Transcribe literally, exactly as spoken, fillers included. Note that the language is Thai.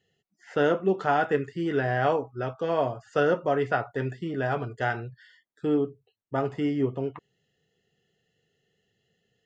เซิร์ฟลูกค้าเต็มที่แล้ว แล้วก็เซิร์ฟบริษัทเต็มที่แล้วเหมือนกัน คือบางทีอยู่ตรง